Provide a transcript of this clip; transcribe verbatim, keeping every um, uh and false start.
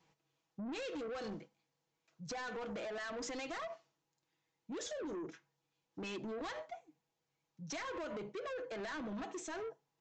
meeɗi wonde jagorde e laamu Sénégal. Youssou Ndour meeɗi wonde jagorde pinal e laamu Macky Sall